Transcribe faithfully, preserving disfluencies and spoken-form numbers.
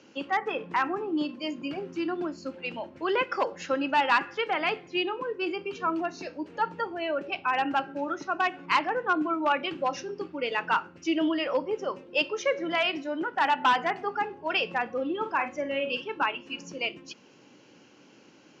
নেতাদের এমনই নির্দেশ দিলেন তৃণমূল সুপ্রিমো। উল্লেখ্য, শনিবার রাত্রিবেলায় তৃণমূল বিজেপি সংঘর্ষে উত্তপ্ত হয়ে ওঠে আরামবাগ পৌরসভার এগারো নম্বর ওয়ার্ডের বসন্তপুর এলাকা। তৃণমূলের অভিযোগ, একুশে জুলাইয়ের জন্য তারা বাজার দোকান করে তার দলীয় কার্যালয়ে রেখে বাড়ি ফিরছিলেন।